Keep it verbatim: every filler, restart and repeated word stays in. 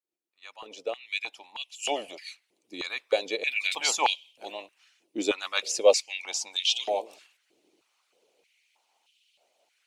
Yabancıdan medet ummak zuldür diyerek bence en önemlisi o. Onun üzerine belki Sivas Kongresi'nde işte o